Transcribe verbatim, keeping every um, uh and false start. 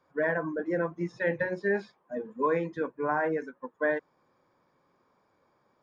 read a million of these sentences. I'm going to apply as a professional.